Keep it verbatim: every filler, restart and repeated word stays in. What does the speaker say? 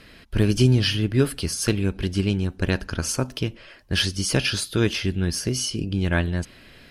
Проведение жеребьевки с целью определения порядка рассадки на шестьдесят шестой очередной сессии Генеральной Ассамблеи.